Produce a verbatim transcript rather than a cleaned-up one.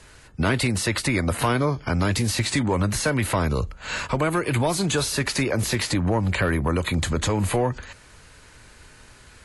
nineteen sixty in the final and nineteen sixty-one in the semi-final. However, it wasn't just sixty and sixty-one Kerry were looking to atone for.